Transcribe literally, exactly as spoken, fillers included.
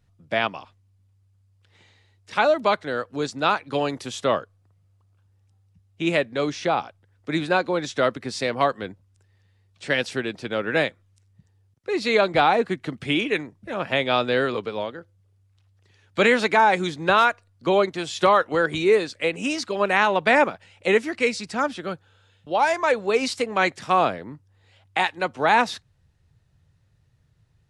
Bama. Tyler Buchner was not going to start. He had no shot, but he was not going to start because Sam Hartman transferred into Notre Dame. But he's a young guy who could compete and, you know, hang on there a little bit longer. But here's a guy who's not going to start where he is, and he's going to Alabama. And if you're Casey Thompson, you're going, why am I wasting my time at Nebraska?